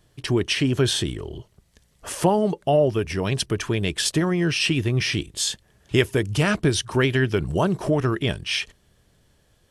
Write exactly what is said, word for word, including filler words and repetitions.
to achieve a seal. Foam all the joints between exterior sheathing sheets. If the gap is greater than one quarter inch,